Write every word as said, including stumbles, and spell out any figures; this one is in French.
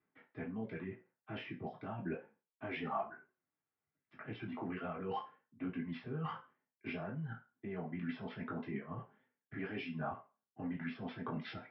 tellement elle est insupportable, ingérable. Elle se découvrira alors deux demi-sœurs, Jeanne, née en mille huit cent cinquante et un, puis Regina, en mille huit cent cinquante-cinq.